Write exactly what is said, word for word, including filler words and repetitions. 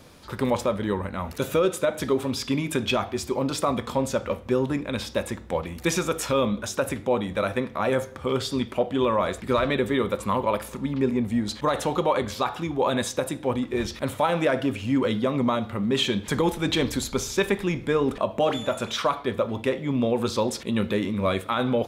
Click and watch that video right now. The third step to go from skinny to jacked is to understand the concept of building an aesthetic body. This is a term, aesthetic body, that I think I have personally popularized because I made a video that's now got like three million views where I talk about exactly what an aesthetic body is. And finally, I give you, a young man, permission to go to the gym to specifically build a body that's attractive, that will get you more results in your dating life and more